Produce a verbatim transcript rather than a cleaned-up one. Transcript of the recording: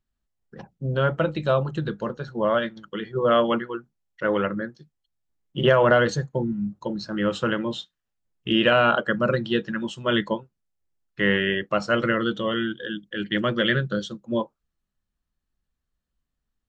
No he practicado muchos deportes, jugaba en el colegio, jugaba voleibol regularmente. Y ahora a veces con, con mis amigos solemos ir a, acá en Barranquilla tenemos un malecón que pasa alrededor de todo el, el- el río Magdalena, entonces son como,